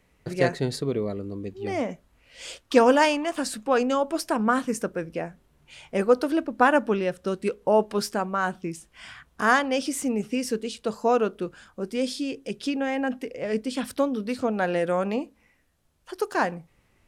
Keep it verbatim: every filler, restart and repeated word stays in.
Να φτιάξουν στο περιβάλλον των παιδιών. Ναι. Και όλα είναι, θα σου πω, είναι όπως τα μάθεις τα παιδιά. Εγώ το βλέπω πάρα πολύ αυτό, ότι όπως τα μάθεις. Αν έχει συνηθίσει ότι έχει το χώρο του, ότι έχει εκείνο ένα, ότι έχει αυτόν τον τοίχο να λερώνει, θα το κάνει.